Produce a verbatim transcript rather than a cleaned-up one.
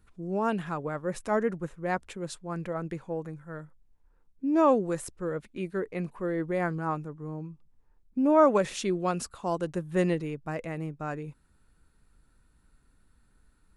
One, however, started with rapturous wonder on beholding her. No whisper of eager inquiry ran round the room, nor was she once called a divinity by anybody.